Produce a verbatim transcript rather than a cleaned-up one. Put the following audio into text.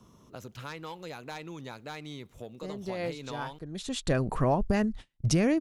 และสุดท้ายน้องก็อยากได้นู่นอยากได้นี่ผมก็ต้องผ่อนให้น้อง Jack and Mister Stonecrop and Derry